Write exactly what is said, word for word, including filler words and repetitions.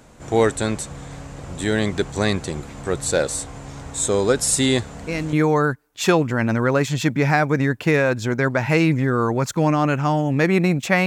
important during the planting process. So let's see in your children and the relationship you have with your kids or their behavior or what's going on at home. Maybe you need to change